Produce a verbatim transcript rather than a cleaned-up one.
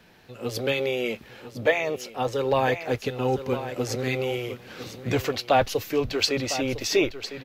as many bands as I like. I can open as many different types of filters, etc, et cetera.